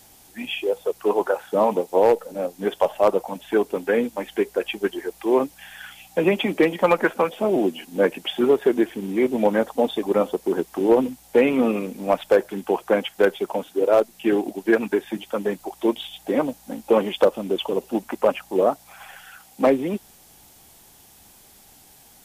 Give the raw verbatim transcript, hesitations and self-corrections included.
existe essa prorrogação da volta, né? O mês passado aconteceu também, uma expectativa de retorno. A gente entende que é uma questão de saúde, né? Que precisa ser definido um momento com segurança para o retorno. Tem um, um aspecto importante que deve ser considerado, que o governo decide também por todo o sistema, né? Então a gente está falando da escola pública e particular, mas em